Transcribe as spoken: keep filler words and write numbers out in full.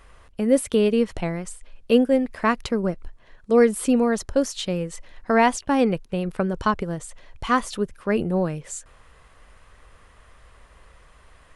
In this gaiety of Paris, England cracked her whip. Lord Seymour's postchaise, harassed by a nickname from the populace, passed with great noise.